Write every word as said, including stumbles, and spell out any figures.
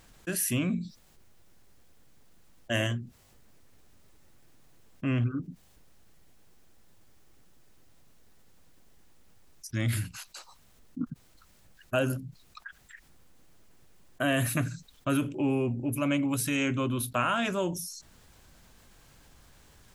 Sim, é. Uhum, sim. Mas, é, mas o, o, o Flamengo você herdou dos pais ou...